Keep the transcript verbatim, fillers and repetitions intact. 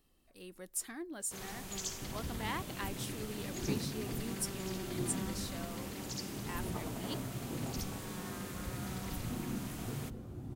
a return listener. Welcome back. I truly appreciate you tuning into the show after a week.